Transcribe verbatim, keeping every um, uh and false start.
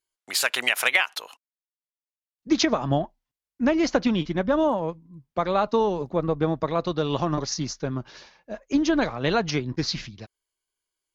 Mi sa che mi ha fregato. Dicevamo, negli Stati Uniti, ne abbiamo parlato quando abbiamo parlato dell'honor system, in generale la gente si fida.